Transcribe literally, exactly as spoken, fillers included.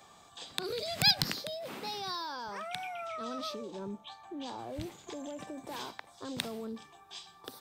Oh, look how cute they are. I want to shoot them. No, you're wasting stuff. I'm going.